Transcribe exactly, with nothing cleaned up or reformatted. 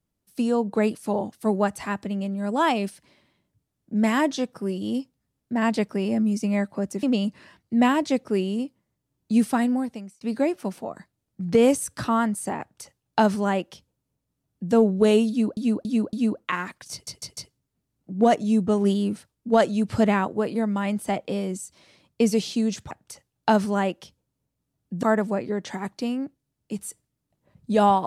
feel grateful for what's happening in your life, magically, magically, I'm using air quotes of me, magically, you find more things to be grateful for. This concept of like the way you, you, you, you act, what you believe, what you put out, what your mindset is, is a huge part of like part of what you're attracting. It's y'all.